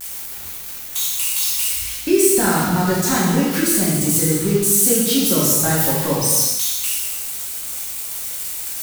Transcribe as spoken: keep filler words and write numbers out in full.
Easter na the time wey Christians dey celebrate say Jesus die for cross.